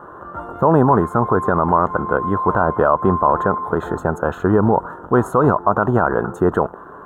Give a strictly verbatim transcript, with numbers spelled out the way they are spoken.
总理莫里森会见了墨尔本的医护代表，并保证会实现在十月末为所有澳大利亚人接种。